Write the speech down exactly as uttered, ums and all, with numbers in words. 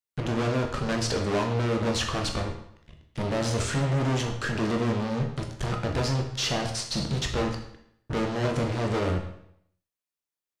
The weather commenced a long-Mirabel's crossbow, and as the freebooters could deliver more a dozen shafts to each boat, they more than held their own.